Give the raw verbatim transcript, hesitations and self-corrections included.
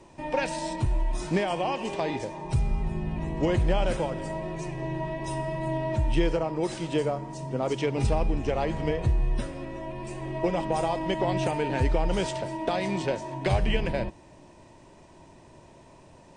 Press ने आवाज उठाई है वो एक नया रिकॉर्ड है। ये जरा नोट कीजिएगा जनाब चेयरमैन साहब, उन जराइद में उन अखबारात में कौन शामिल है? इकोनॉमिस्ट है, टाइम्स है, गार्डियन है।